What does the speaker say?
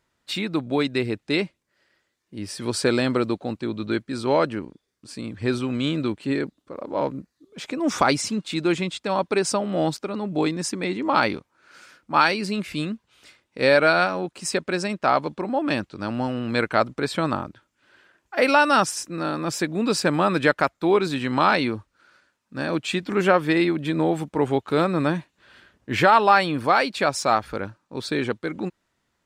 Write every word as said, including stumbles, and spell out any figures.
tido o boi derreter, e se você lembra do conteúdo do episódio, assim, resumindo, que ó, acho que não faz sentido a gente ter uma pressão monstra no boi nesse mês de maio. Mas, enfim, era o que se apresentava para o momento, né? um, um mercado pressionado. Aí lá na, na, na segunda semana, dia quatorze de maio, né, o título já veio de novo provocando, né? Já lá invite a safra, ou seja, pergun-